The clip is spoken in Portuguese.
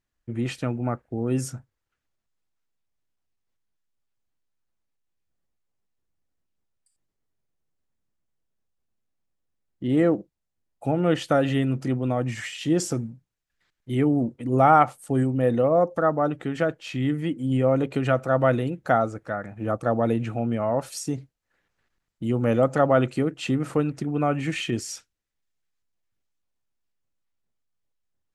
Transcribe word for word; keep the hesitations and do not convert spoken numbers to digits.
Visto em alguma coisa. E eu, como eu estagiei no Tribunal de Justiça, eu lá foi o melhor trabalho que eu já tive e olha que eu já trabalhei em casa, cara. Já trabalhei de home office e o melhor trabalho que eu tive foi no Tribunal de Justiça.